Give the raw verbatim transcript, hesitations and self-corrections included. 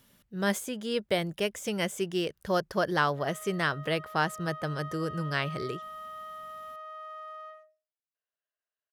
ꯃꯁꯤꯒꯤ ꯄꯦꯟꯀꯦꯛꯁꯤꯡ ꯑꯁꯤꯒꯤ ꯊꯣꯠ ꯊꯣꯠ ꯂꯥꯎꯕ ꯑꯁꯤꯅ ꯕ꯭ꯔꯦꯛꯐꯥꯁꯠ ꯃꯇꯝ ꯑꯗꯨ ꯅꯨꯡꯉꯥꯏꯍꯜꯂꯤ꯫